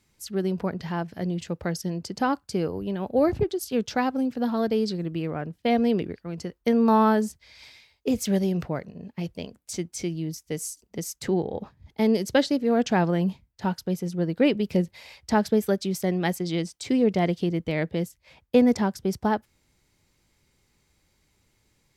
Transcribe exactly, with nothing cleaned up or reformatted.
it's really important to have a neutral person to talk to, you know, or if you're just, you're traveling for the holidays, you're going to be around family, maybe you're going to in-laws. It's really important, I think, to, to use this, this tool. And especially if you are traveling, Talkspace is really great because Talkspace lets you send messages to your dedicated therapist in the Talkspace platform.